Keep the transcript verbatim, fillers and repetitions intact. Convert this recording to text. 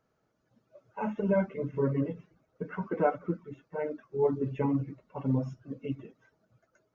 After lurking for a minute, the crocodile quickly sprang toward the young hippopotamus and ate it.